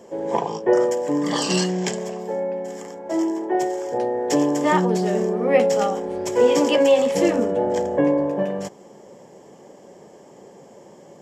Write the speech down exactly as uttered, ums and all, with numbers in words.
That was a rip-off. He didn't give me any food.